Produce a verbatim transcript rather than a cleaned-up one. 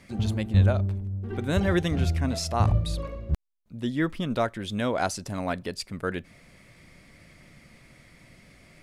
just making it up. But then everything just kind of stops. The European doctors know acetanilide gets converted